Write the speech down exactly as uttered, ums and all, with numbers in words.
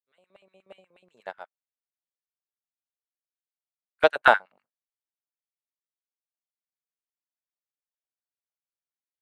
ไม่ ไม่ ไม่ ไม่ ไม่มีนะครับ ก็จะต่าง